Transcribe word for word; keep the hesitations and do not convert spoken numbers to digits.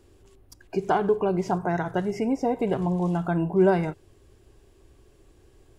Kita aduk lagi sampai rata. Di sini saya tidak menggunakan gula ya.